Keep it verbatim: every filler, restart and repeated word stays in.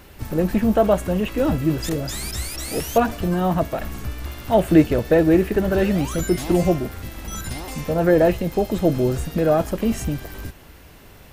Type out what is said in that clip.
Eu lembro que se juntar bastante, acho que é uma vida, sei lá. Opa, que não, rapaz. Olha o Flick, eu pego ele e fica atrás de mim, sempre que eu destruo um robô. Então na verdade tem poucos robôs, esse primeiro ato só tem cinco.